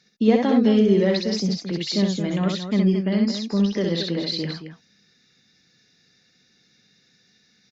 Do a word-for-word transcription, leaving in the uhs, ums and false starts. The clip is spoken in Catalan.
Hi ha també diverses inscripcions menors en diferents punts de l'església.